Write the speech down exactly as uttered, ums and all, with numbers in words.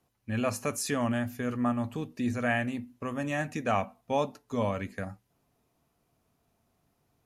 Nella stazione fermano tutti i treni provenienti da Podgorica.